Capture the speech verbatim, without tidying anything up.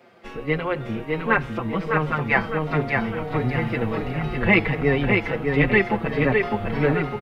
时间的问题，那什么是放假？放假就天气的问题，可以肯定的意思，绝对不可能，绝对不可能。